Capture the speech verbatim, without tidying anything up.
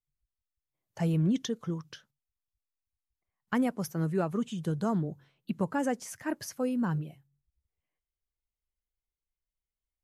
Tajemniczy klucz. Ania postanowiła wrócić do domu i pokazać skarb swojej mamie.